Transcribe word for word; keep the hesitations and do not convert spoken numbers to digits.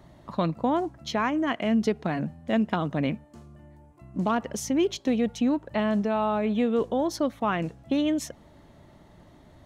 Hong Kong, China, and Japan, ten company. But switch to YouTube and uh, you will also find pins